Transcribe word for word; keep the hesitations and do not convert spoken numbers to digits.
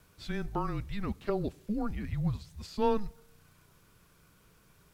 San Bernardino, California. He was the son